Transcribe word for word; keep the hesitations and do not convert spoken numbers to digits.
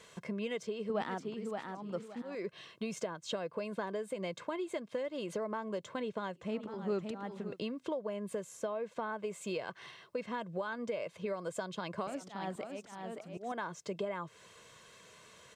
A community who are at risk from the flu. New stats show Queenslanders in their twenties and thirties are among the twenty-five people who have died from influenza so far this year. We've had one death here on the Sunshine Coast as experts warn us to get our